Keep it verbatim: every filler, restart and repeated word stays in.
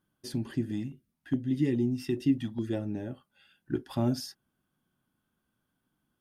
privée, publié à l'initiative du gouverneur, le prince